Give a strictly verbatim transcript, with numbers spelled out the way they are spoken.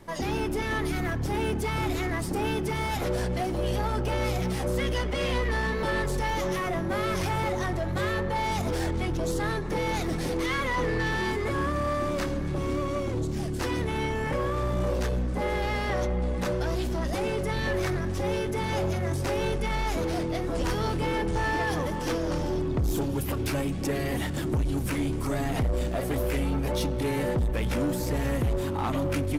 I lay down and I play dead and I stay dead. Baby, you'll get sick of being the monster out of my head, under my bed. Think you're something out of my nightmares, standing right there. But if I lay down and I play dead and I stay dead, then will you get bored? So if I play dead, will you regret everything that you did, that you said? I don't think you